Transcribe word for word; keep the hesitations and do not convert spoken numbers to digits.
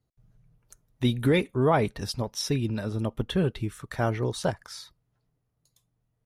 The Great Rite is not seen as an opportunity for casual sex.